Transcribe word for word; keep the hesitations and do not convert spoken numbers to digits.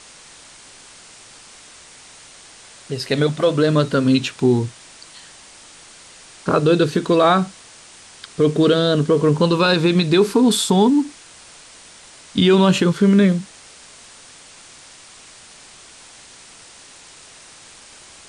Esse que é meu problema também, tipo, tá doido, eu fico lá procurando, procurando. Quando vai ver, me deu foi o sono e eu não achei um filme nenhum.